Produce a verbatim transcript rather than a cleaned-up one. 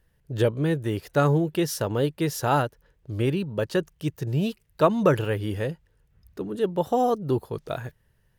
जब मैं देखता हूँ कि समय के साथ मेरी बचत कितनी कम बढ़ रही है तो मुझे बहुत दुख होता है।